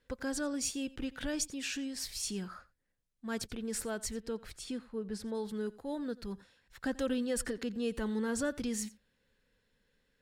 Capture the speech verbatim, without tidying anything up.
показалась ей прекраснейшей из всех. Мать принесла цветок в тихую безмолвную комнату, в которой несколько дней тому назад резв...